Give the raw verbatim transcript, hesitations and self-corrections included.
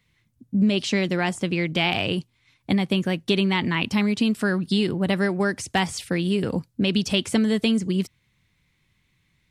make sure the rest of your day. And I think like getting that nighttime routine for you, whatever works best for you, maybe take some of the things we've